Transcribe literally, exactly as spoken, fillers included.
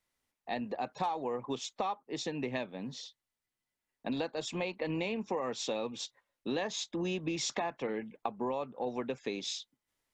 and a tower whose top is in the heavens. And let us make a name for ourselves, lest we be scattered abroad over the face